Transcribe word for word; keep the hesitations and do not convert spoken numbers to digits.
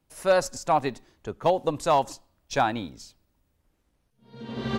first started to call themselves Chinese.